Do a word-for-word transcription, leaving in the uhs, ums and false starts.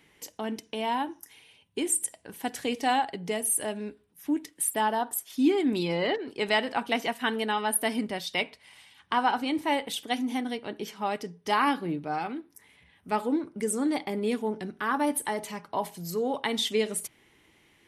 Und er ist Vertreter des ähm, Food-Startups Healmeal. Ihr werdet auch gleich erfahren, genau was dahinter steckt. Aber auf jeden Fall sprechen Henrik und ich heute darüber, warum gesunde Ernährung im Arbeitsalltag oft so ein schweres Thema